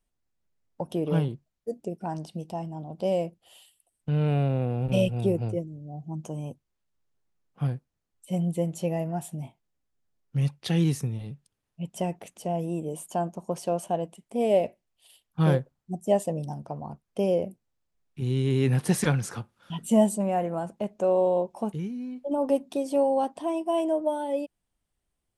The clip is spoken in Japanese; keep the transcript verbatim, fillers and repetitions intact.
お給料いたはい。だくっていう感じみたいなので、うーん、うん永久っうんうん。ていうのも本当にはい。全然違いますね。めっちゃいいですね。めちゃくちゃいいです。ちゃんと保証されてて、で、はい。夏休みなんかもあって、えー、夏休みあるんですか？夏休みあります。えっと、こっちえー、の劇場は大概の場合、